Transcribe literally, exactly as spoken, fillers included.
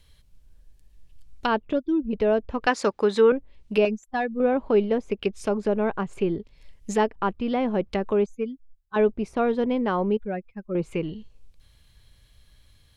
পাত্ৰটোৰ ভিতৰত থকা চকুযোৰ গেংষ্টাৰবোৰৰ শল্যচিকিৎসকজনৰ আছিল, যাক আটিলাই হত্যা কৰিছিল আৰু পিছৰজনে নাওমিক ৰক্ষা কৰিছিল।